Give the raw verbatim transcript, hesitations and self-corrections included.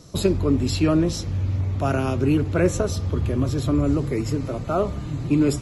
En condiciones para abrir presas, porque además eso no es lo que dice el tratado, y nuestra